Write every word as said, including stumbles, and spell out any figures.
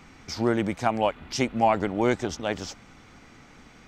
It's really become like cheap migrant workers, and they just